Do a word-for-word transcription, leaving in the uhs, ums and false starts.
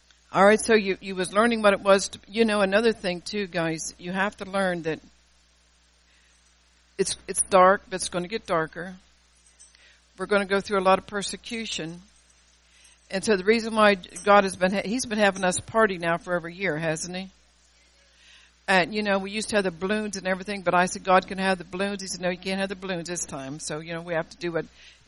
All right, so you, you was learning what it was. To, you know, another thing too, guys, you have to learn that it's it's dark, but it's going to get darker. We're going to go through a lot of persecution. And so the reason why God has been, he's been having us party now for over a year, hasn't he? And, you know, we used to have the balloons and everything, but I said, God can have the balloons. He said, no, you can't have the balloons this time. So, you know, we have to do what